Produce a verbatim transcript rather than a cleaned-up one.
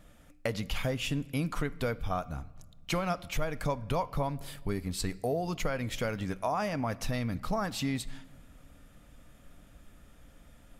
Education in Crypto partner. Join up to trader cobb dot com where you can see all the trading strategy that I and my team and clients use